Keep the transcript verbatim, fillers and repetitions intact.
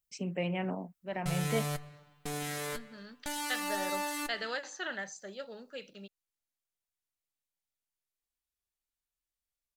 si impegnano veramente. Mhm, è vero. Eh, devo essere onesta, io comunque i primi